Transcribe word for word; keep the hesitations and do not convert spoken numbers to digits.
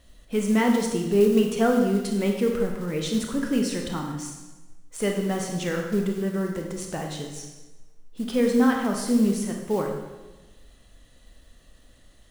His Majesty bade me tell you to make your preparations quickly, Sir Thomas, said the messenger who delivered the dispatches. He cares not how soon you set forth.